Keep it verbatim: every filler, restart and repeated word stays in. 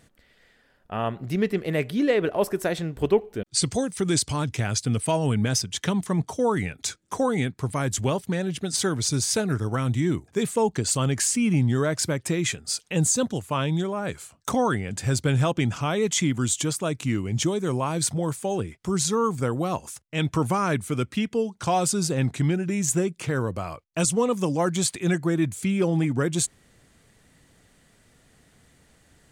Um, die mit dem Energielabel ausgezeichneten Produkte. Support for this podcast and the following message come from Corient. Corient provides wealth management services centered around you. They focus on exceeding your expectations and simplifying your life. Corient has been helping high achievers just like you enjoy their lives more fully, preserve their wealth, and provide for the people, causes, and communities they care about. As one of the largest integrated fee-only registered